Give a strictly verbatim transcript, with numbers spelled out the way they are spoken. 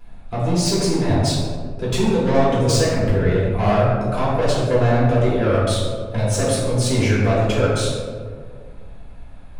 Of these six events, the two that belong to the second period are the conquest of the land by the Arabs and its subsequent seizure by the Turks.